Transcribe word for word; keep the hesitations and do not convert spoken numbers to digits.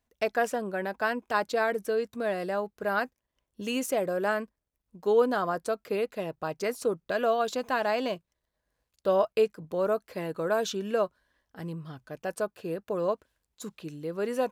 एका संगणकान ताचेआड जैत मेळयल्या उपरांत ली सॅडोलान "गो" नांवाचो खेळ खेळपाचेंच सोडटलो अशें थारायलें. तो एक बरो खेळगडो आशिल्लो आनी म्हाका ताचो खेळ पळोवप चुकिल्लेवरी जाता.